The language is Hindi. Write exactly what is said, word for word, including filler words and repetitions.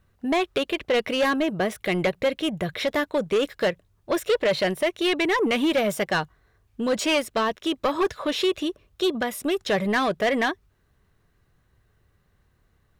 मैं टिकट प्रक्रिया में बस कंडक्टर की दक्षता को देखकर उसकी प्रशंसा किए बिना नहीं रह सका। मुझे इस बात की बहुत खुशी थी कि बस में चढ़ना उतरना